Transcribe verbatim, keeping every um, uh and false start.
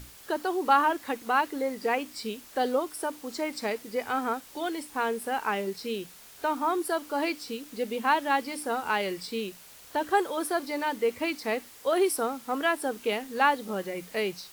कतहु बाहर खटबाक लेल जाइत छी तऽ लोकसब पूछैत छथि जे अहाँ कोन स्थानसँ आयल छी तऽ हमसब कहैत छी जे बिहार राज्यसँ आयल छी। तखन ओसब जेना देखैत छथि ओहिसँ हमरासबकेँ लाज भऽ जाइत अछि।